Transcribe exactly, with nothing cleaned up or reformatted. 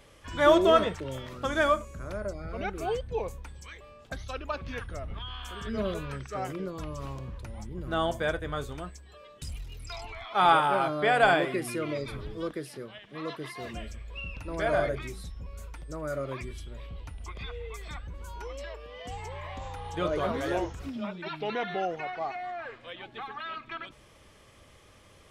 Ganhou o Tommy. Tommy ganhou. Caralho. Tommy é bom, pô. É só de bater, cara. Não, Tommy não, Tommy não. Não, pera, tem mais uma. Ah, ah pera aí. Enlouqueceu mesmo, enlouqueceu, enlouqueceu mesmo. Não pera era hora aí. disso. Não era hora disso, velho. Deu Ai, Tommy, galera. O Tommy é bom, rapaz.